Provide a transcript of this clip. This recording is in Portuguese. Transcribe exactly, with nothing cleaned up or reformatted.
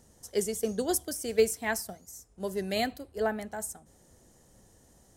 existem duas possíveis reações: movimento e lamentação.